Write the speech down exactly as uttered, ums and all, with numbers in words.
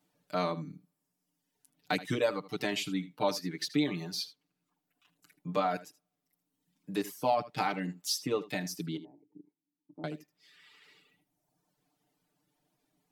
um, I could have a potentially positive experience, but the thought pattern still tends to be negative, right?